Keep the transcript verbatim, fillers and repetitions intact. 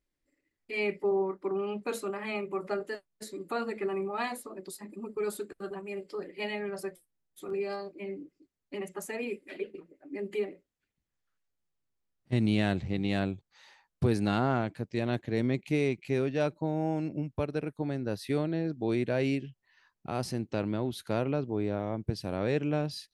eh, por, por un personaje importante de su infancia que le animó a eso. Entonces es muy curioso el tratamiento del género y la sexualidad en, en esta serie y lo que también tiene. Genial, genial. Pues nada, Katiana, créeme que quedo ya con un par de recomendaciones. Voy a ir a ir a sentarme a buscarlas, voy a empezar a verlas.